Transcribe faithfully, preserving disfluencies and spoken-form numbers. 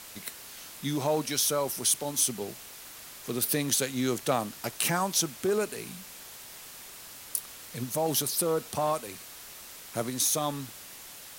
you hold yourself responsible for the things that you have done. Accountability involves a third party having some